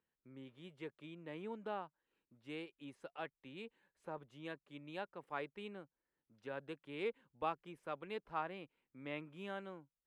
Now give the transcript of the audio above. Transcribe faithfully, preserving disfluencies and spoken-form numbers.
मिगी जकीन नेईं होंदा जे इस हट्टी सब्जियां किन्नियां कफायती न जद् के बाकी सभनें थाह्‌रें मैंह्‌गियां न!